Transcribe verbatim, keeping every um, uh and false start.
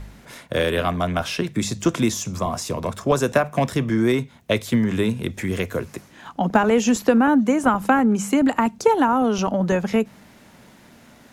euh, les rendements de marché, puis c'est toutes les subventions. Donc, trois étapes, contribuer, accumuler et puis récolter. On parlait justement des enfants admissibles. À quel âge on devrait